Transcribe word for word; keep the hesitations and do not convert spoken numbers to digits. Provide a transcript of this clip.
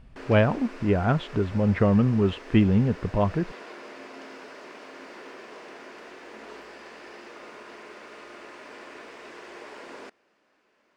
"Well?" he asked, as Moncharmin was feeling at the pocket.